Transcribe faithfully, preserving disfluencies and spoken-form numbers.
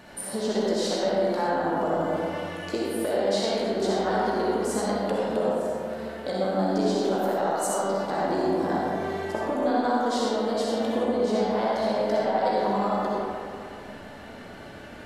هجرة الشباب للعالم برا، كيف مشاكل الجامعات اللي كل سنة تحدث إنه نتيجة رفع أقساط التعليم هذا، فكنا نناقش إنه ليش ما تكون الجامعات هي تبع